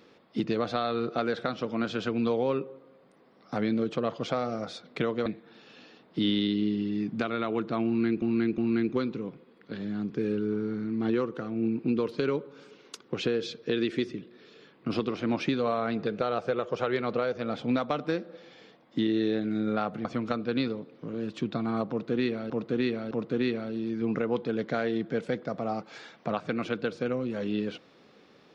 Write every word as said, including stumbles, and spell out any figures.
y te vas al, al descanso con ese segundo gol, habiendo hecho las cosas, creo que y darle la vuelta a un, un, un encuentro eh, ante el Mallorca, un, un dos cero, pues es, es difícil. Nosotros hemos ido a intentar hacer las cosas bien otra vez en la segunda parte y en la primación que han tenido, pues chutan a portería, portería, portería y de un rebote le cae perfecta para, para hacernos el tercero y ahí es.